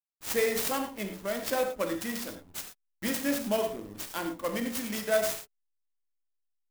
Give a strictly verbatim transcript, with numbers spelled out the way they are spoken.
say some influential politicians, business moguls, and community leaders